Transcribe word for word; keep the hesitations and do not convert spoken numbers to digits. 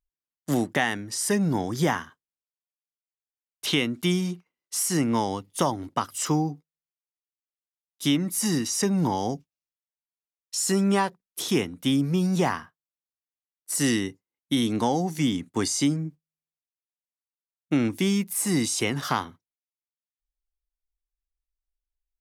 胡干識我也，天地使我長百出，金子識我，是逆天地命也，子以我為不信，吾為子先行。